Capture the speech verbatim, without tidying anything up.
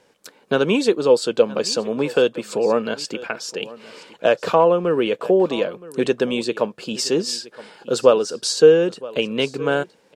Now, the music was also done by someone we've heard before on Nasty Pasty, uh, Carlo Maria Cordio, who did the music on Pieces, as well as Absurd, Enigma,